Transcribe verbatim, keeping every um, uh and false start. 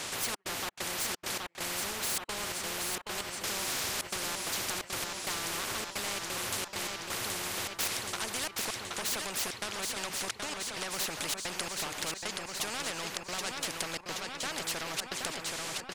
considerarlo inopportuno, rilevo semplicemente un fatto. Il giornale non parlava di città metropolitane, c'era una scelta, c'era una scelta